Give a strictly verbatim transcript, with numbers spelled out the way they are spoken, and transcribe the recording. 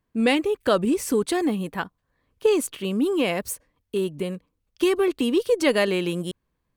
میں نے کبھی سوچا نہیں تھا کہ اسٹریمنگ ایپس ایک دن کیبل ٹی وی کی جگہ لے لیں گی۔